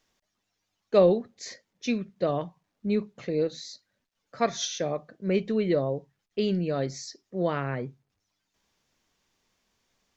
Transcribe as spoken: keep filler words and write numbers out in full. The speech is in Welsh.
Gowt, jiwdo, niwclews, corsiog, meudwyol, einioes, bwâu.